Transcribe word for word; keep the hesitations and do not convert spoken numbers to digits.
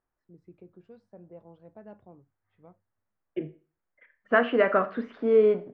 mais c'est quelque chose, ça me dérangerait pas d'apprendre, tu vois. Ça, je suis d'accord. Tout ce qui est